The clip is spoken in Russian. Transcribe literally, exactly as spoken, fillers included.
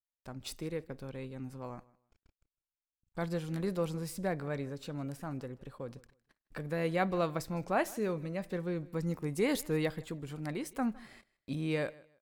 там четыре, которые я назвала. Каждый журналист должен за себя говорить, зачем он на самом деле приходит. Когда я была в восьмом классе, у меня впервые возникла идея, что я хочу быть журналистом, и